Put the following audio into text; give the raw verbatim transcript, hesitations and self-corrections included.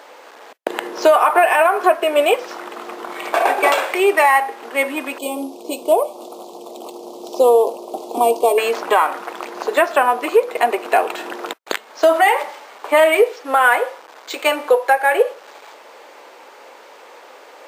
So after around thirty minutes, you can see that gravy became thicker. So my curry is done. So just turn off the heat and take it out. So friends, here is my chicken kofta curry.